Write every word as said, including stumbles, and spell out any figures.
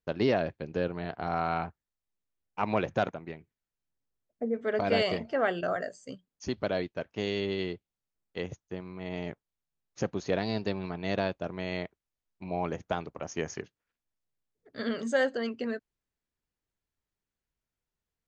salía a defenderme, a, a molestar también. Oye, pero ¿Para qué, qué? qué valoras, sí? Sí, para evitar que este, me, se pusieran en- de mi manera de estarme molestando, por así decir. Mm, ¿Sabes también que me